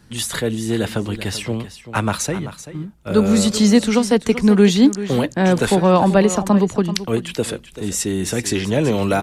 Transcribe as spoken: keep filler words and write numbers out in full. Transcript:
industrialiser la fabrication à Marseille. À Marseille. Euh, Donc vous utilisez toujours cette technologie ouais, euh, pour euh, emballer certains de vos produits. Oui, tout à fait. Et c'est, c'est vrai que c'est génial et on l'a